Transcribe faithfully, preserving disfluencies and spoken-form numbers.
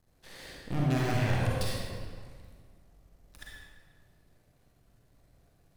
And I have it.